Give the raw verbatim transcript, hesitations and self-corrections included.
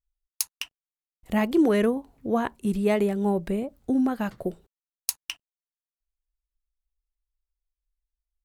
Rangi mwerũ wa iria rĩa ng'ombe umaga kũ?